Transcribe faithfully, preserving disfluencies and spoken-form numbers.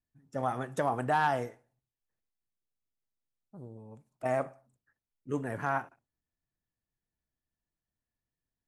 จังหวะมันจังหวะมันได้โอ้แป๊บรูปไหนพลาด